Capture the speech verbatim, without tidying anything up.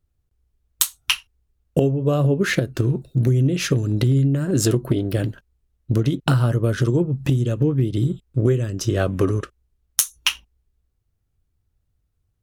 Obubaaho bushatu bwine eshonda ina zirikwingana buri aha rubaju rw'obupiira bubiri bw'erangi ya bururu.